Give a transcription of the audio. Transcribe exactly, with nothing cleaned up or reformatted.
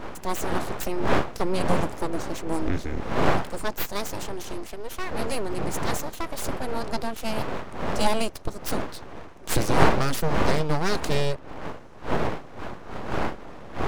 סטרסים נפוצים תמיד לקחו בחשבון. בתקופת סטרס יש אנשים שמשל יודעים, אני בסטרס עכשיו, יש סיכוי מאוד גדול שתהיה לי התפרצות. שזה משהו די נורא, כי